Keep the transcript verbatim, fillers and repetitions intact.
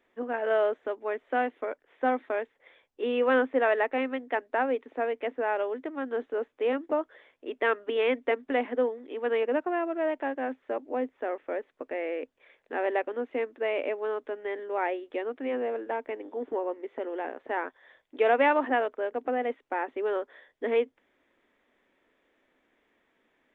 jugado Subway Surfer, Surfers. Y bueno, sí, la verdad que a mí me encantaba y tú sabes que eso era lo último en nuestros tiempos. Y también Temple Run. Y bueno, yo creo que voy a volver a descargar Subway Surfers porque la verdad que uno siempre es bueno tenerlo ahí. Yo no tenía de verdad que ningún juego en mi celular. O sea, yo lo había borrado, creo que por el espacio. Y bueno, no sé